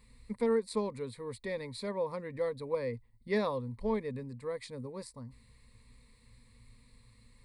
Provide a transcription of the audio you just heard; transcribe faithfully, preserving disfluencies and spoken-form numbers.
Confederate soldiers who were standing several hundred yards away yelled and pointed in the direction of the whistling.